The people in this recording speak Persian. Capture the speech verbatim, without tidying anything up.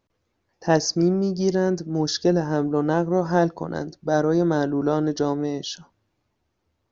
تصمیم میگیرند مشکل حمل و نقل را حل کنند برای معلولان جامعهشان